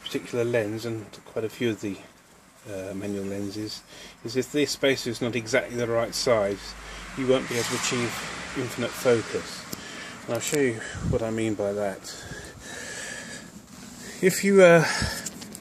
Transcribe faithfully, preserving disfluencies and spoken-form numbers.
particular lens, and quite a few of the uh, manual lenses, is if this spacer is not exactly the right size, you won't be able to achieve infinite focus. And I'll show you what I mean by that. If you uh,